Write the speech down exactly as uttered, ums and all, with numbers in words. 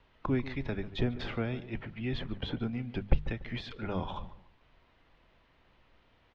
Coécrite avec James Frey et publiée sous le pseudonyme de Pittacus Lore.